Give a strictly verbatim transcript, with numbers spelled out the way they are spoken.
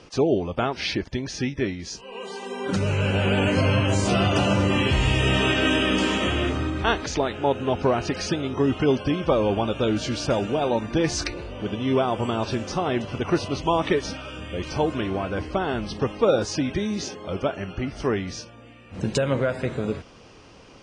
It's all about shifting C Ds. Acts like modern operatic singing group Il Divo are one of those who sell well on disc. With a new album out in time for the Christmas market, they've told me why their fans prefer C Ds over M P threes. The demographic of the